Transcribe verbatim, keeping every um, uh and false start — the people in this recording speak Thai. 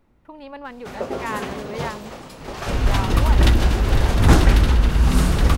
พรุ่งนี้มันวันหยุดราชการหรือยัง